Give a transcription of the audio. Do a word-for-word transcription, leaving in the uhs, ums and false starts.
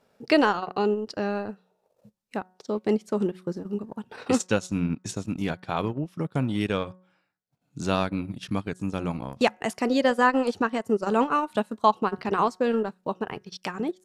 Genau und, äh, ja, so bin ich zur Hundefriseurin geworden. Ist das 'n ist das 'n I H K-Beruf oder kann jeder sagen: „Ich mache jetzt 'n Salon auf?“ Ja, es kann jeder sagen: „Ich mache jetzt 'n Salon auf.“ Dafür braucht man keine Ausbildung, dafür braucht man eigentlich gar nichts.